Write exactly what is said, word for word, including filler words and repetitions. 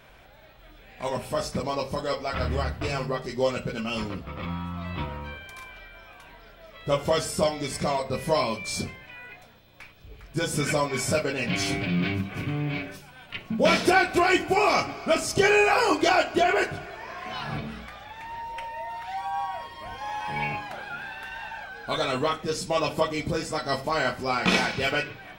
Our first motherfucker up like a goddamn rocket going up in the moon. The first song is called The Frogs. This is on the seven inch. One, two, three, four. Let's get it on, goddammit. I'm gonna rock this motherfucking place like a firefly, goddammit.